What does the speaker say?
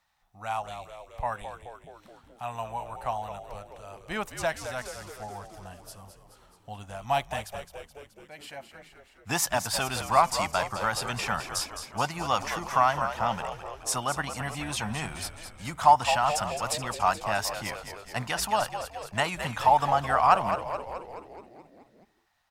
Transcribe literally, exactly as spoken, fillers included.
rally party. I don't know what we're calling it, but uh, be with the Texas Exes in Fort Worth tonight, so we'll do that. Mike, thanks, Mike. Thanks, Chef. This episode is brought to you by Progressive Insurance. Whether you love true crime or comedy, celebrity interviews or news, you call the shots on what's in your podcast queue. And guess what? Now you can call them on your auto.